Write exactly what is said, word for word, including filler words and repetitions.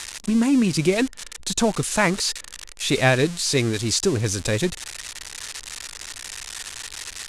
We may meet again, to talk of thanks," she added, seeing that he still hesitated.